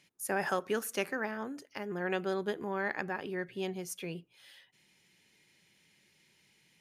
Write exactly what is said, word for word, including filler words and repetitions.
So I hope you'll stick around and learn a little bit more about European history.